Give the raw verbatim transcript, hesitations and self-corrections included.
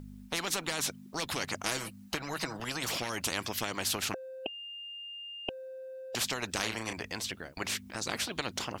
Hey, what's up, guys? Real quick, I've been working really hard to amplify my social. Just started diving into Instagram, which has actually been a ton of